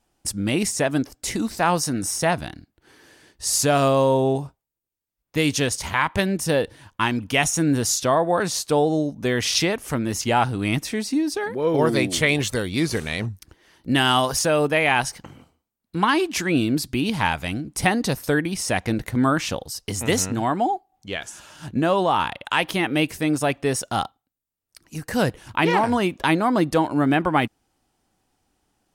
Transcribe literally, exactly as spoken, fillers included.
It's May seventh, two thousand seven. So they just happened to, I'm guessing the Star Wars stole their shit from this Yahoo Answers user. Whoa. Or they changed their username. No, so they ask, my dreams be having ten to thirty second commercials. Is this mm-hmm. normal? Yes. No lie. I can't make things like this up. You could. I yeah. normally I normally don't remember my